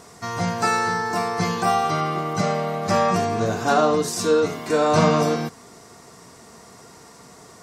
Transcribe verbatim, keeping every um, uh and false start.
in the house of God.